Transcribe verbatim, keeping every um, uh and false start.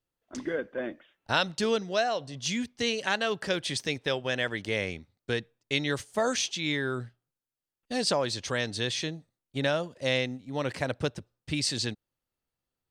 I'm good, thanks. I'm doing well. Did you think – I know coaches think they'll win every game, but in your first year, it's always a transition, you know, and you want to kind of put the pieces in